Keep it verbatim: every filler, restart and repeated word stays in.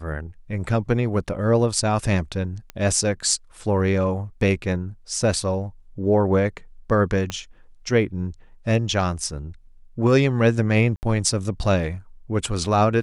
in company with the Earl of Southampton, Essex, Florio, Bacon, Cecil, Warwick, Burbage, Drayton, and Johnson. William read the main points of the play, which was lauded